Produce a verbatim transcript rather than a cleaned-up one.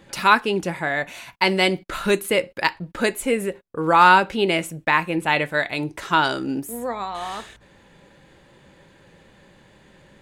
talking to her, and then puts it puts his raw penis back inside of her and comes. Raw.